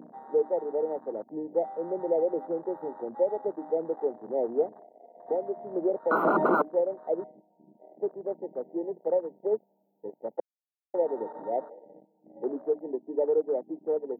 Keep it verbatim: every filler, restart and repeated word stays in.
Luego arribaron hasta la finca, en donde el adolescente se encontraba platicando con su novia, cuando sin mediar palabras comenzaron a distintas ocasiones para después escapar a la velocidad. Policías e investigadores de la fiscalía del